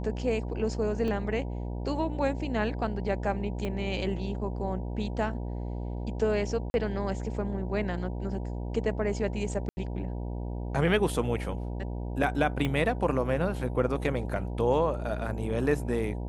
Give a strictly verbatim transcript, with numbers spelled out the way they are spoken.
que ju- los Juegos del Hambre tuvo un buen final cuando ya Camney tiene el hijo con Pita y todo eso, pero no, es que fue muy buena, no, no sé qué te pareció a ti de esa película. A mí me gustó mucho. La, la primera, por lo menos, recuerdo que me encantó a, a niveles de